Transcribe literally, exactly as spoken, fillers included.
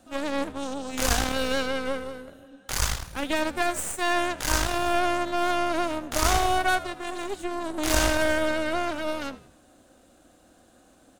رویم اگر دست علم دارد بجویم